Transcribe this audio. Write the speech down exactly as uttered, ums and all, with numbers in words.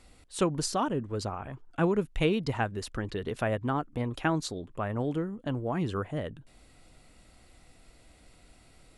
So besotted was I, I would have paid to have this printed if I had not been counseled by an older and wiser head.